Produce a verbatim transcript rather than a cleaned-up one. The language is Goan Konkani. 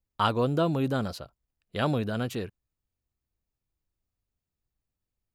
आगोंदा मैदान आसा, ह्या मैदानाचेर